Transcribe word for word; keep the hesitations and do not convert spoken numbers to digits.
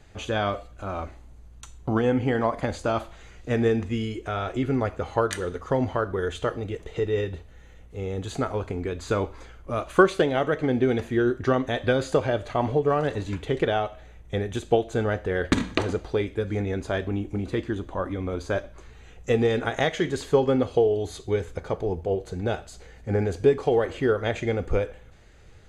out uh, rim here and all that kind of stuff. And then the uh, even like the hardware, the chrome hardware is starting to get pitted and just not looking good. So uh, first thing I would recommend doing if your drum does still have tom holder on it is you take it out and it just bolts in right there. There's a plate that'll be on the inside. When you, when you take yours apart, you'll notice that. And then I actually just filled in the holes with a couple of bolts and nuts. And then this big hole right here, I'm actually gonna put